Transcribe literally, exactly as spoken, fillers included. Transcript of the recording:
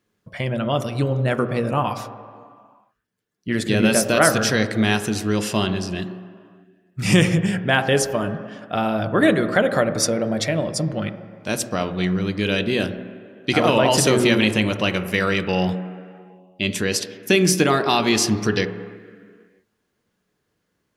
payment a month, like you will never pay that off. You're just gonna yeah, that's that that's the trick. Math is real fun, isn't it? Math is fun. Uh, we're gonna do a credit card episode on my channel at some point. That's probably a really good idea. Because oh, like also do, if you have anything with like a variable interest, things that aren't obvious and predict.